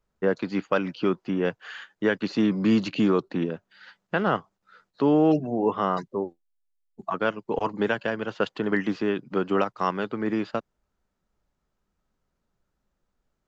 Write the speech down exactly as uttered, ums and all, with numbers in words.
या किसी फल की होती है या किसी बीज की होती है है ना। तो वो हाँ, तो अगर और मेरा क्या है, मेरा सस्टेनेबिलिटी से जुड़ा काम है, तो मेरे हिसाब